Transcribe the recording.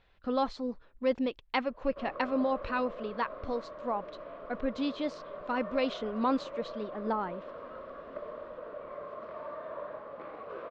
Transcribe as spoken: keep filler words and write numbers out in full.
Colossal, rhythmic, ever quicker, ever more powerfully that pulse throbbed, a prodigious vibration monstrously alive.